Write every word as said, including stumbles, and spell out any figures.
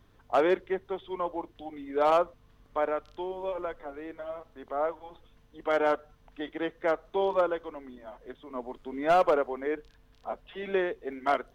a ver que esto es una oportunidad para toda la cadena de pagos y para que crezca toda la economía. Es una oportunidad para poner a Chile en marcha.